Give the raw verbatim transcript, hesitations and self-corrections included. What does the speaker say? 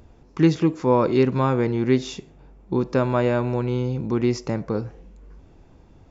Please Look For Irma when YOU REACH Uttamayanmuni Buddhist Temple